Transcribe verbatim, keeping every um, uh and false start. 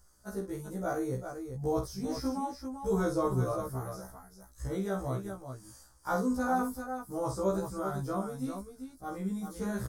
قیمت بهینه برای باتری شما دو هزار دلار فرضاً. خیلی عالی. از اون طرف محاسباتتون رو انجام میدید و میبینید که